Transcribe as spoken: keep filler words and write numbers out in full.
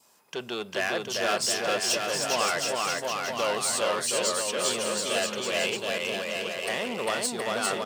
To do that, just mark those sources in that way, and once you want